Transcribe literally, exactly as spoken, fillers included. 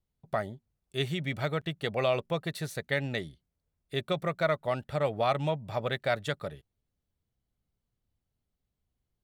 ପାଇଁ ଏହି ବିଭାଗଟି କେବଳ ଅଳ୍ପ କିଛି ସେକେଣ୍ଡ ନେଇ ଏକ ପ୍ରକାର କଣ୍ଠର ୱାର୍ମ ଅପ୍ ଭାବରେ କାର୍ଯ୍ୟ କରେ ।